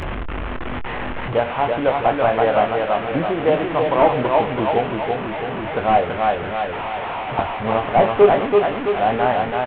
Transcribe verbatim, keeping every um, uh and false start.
Der Fahrschüler fragt mein Lehrer, wie viel werde ich noch brauchen bis zur Prüfung? Drei. Ach, nur noch drei Stunden? Nein, nein, nein.